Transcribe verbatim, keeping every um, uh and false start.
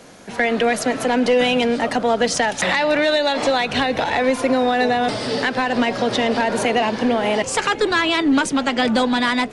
For endorsements that I'm doing and a couple other stuff. I would really love to like hug every single one of them. I'm proud of my culture and proud to say that I'm Pinoy. Sa katunayan, mas matagal daw mananat